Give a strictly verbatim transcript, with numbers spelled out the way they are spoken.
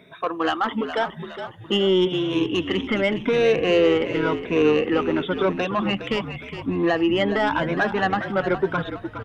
fórmula mágica y, y tristemente eh, lo que lo que nosotros vemos es que la vivienda, además de la máxima preocupación